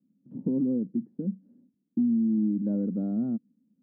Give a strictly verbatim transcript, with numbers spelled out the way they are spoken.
todo lo de pizza y la verdad